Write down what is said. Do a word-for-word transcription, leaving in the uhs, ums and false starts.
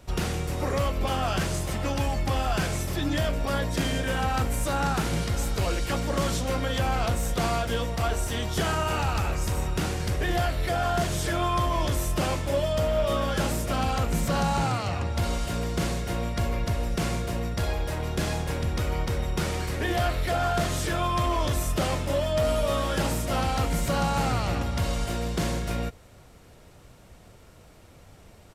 Пропасть, глупость, не потеряться. Столько в прошлом я оставил, а сейчас я хочу с тобой остаться. Я хочу с тобой остаться.